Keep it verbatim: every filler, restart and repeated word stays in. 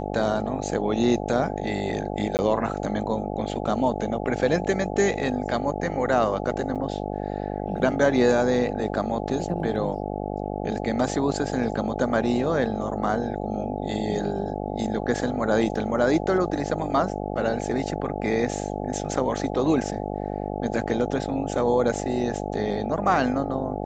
¿no? Cebollita y, y lo adornas también con, con su camote, ¿no? Preferentemente el camote morado. Acá tenemos gran Ujú. variedad de, de De camotes, pero camotes. el que más se usa es el camote amarillo, el normal, el común, y, el, y lo que es el moradito. El moradito lo utilizamos más para el ceviche porque es, es un saborcito dulce, mientras que el otro es un sabor así, este, normal, ¿no? No,